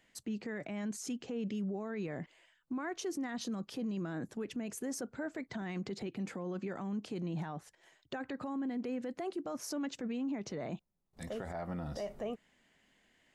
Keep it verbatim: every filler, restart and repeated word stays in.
speaker and C K D warrior. March is National Kidney Month, which makes this a perfect time to take control of your own kidney health. Doctor Coleman and David, thank you both so much for being here today. Thanks, Thanks. for having us. Thanks.